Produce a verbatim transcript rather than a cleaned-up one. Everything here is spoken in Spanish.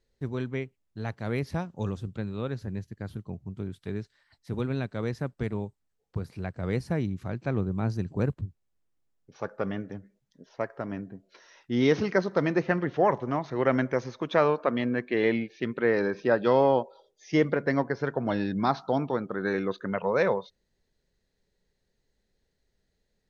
se vuelve la cabeza, o los emprendedores, en este caso el conjunto de ustedes, se vuelven la cabeza, pero pues la cabeza y falta lo demás del cuerpo. Exactamente, exactamente. Y es el caso también de Henry Ford, ¿no? Seguramente has escuchado también de que él siempre decía, yo siempre tengo que ser como el más tonto entre los que me rodeo.